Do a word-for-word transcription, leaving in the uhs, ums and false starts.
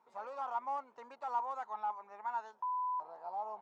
Saluda Ramón, te invito a la boda con la hermana del... Me regalaron